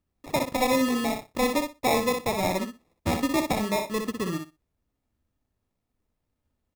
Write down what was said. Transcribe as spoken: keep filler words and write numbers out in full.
സർക്കാരിൽ നിന്ന് project tiger പ്രകാരം അധിക ഫണ്ട് ലഭിക്കുന്നു.